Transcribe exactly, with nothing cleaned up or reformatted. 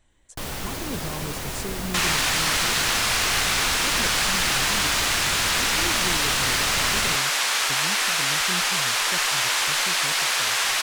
Walking the dog was considered moving the the use of the missing tool except under special circumstances.